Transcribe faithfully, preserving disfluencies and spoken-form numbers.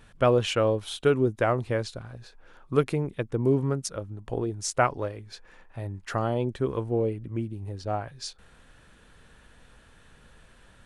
Balashov stood with downcast eyes, looking at the movements of Napoleon's stout legs and trying to avoid meeting his eyes.